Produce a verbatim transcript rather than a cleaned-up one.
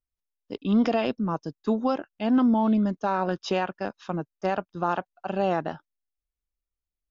De yngreep moat de toer en de monumentale tsjerke fan it terpdoarp rêde.